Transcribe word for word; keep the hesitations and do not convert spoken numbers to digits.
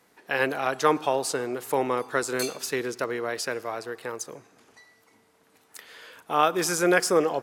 and uh, John Paulson, former president of CEDA's W A State Advisory Council. Uh, this is an excellent opportunity